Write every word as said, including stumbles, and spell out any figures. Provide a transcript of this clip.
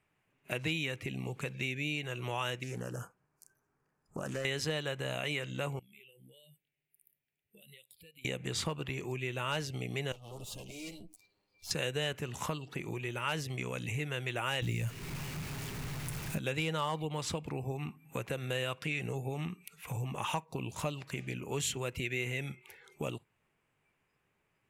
أذية المكذبين المعادين له، وأن لا يزال داعيا لهم إلى الله، وأن يقتدي بصبر أولي العزم من المرسلين سادات الخلق أولي العزم والهمم العالية الذين عظم صبرهم وتم يقينهم، فهم أحق الخلق بالأسوة بهم